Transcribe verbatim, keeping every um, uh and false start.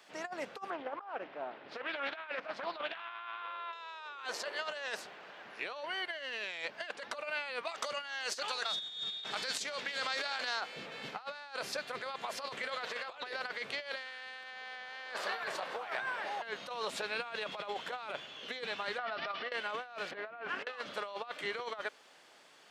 Laterales tomen la marca. Se viene Vidal, está segundo Vidal, señores. Yo vine. Este es Coronel, va Coronel. Centro de... Atención, viene Maidana. A ver, centro que va pasado. Quiroga, llega Maidana que quiere. Señores, afuera. Todos en el área para buscar. Viene Maidana también. A ver, llegará el centro. Va Quiroga.